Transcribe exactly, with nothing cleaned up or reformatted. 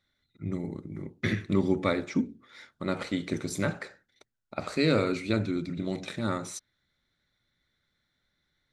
nos, nos, nos repas et tout. On a pris quelques snacks. Après, euh, je viens de, de lui montrer un